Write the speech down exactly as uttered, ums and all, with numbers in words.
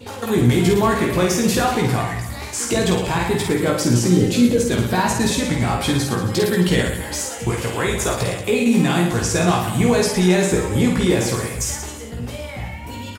Every major marketplace and shopping cart. Schedule package pickups and see the cheapest and fastest shipping options from different carriers, with the rates up to eighty-nine percent off U S P S and U P S rates.